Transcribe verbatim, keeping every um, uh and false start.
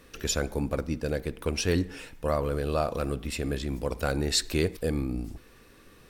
que s'han compartit en aquest Consell. Probablement la, la notícia més important és que hem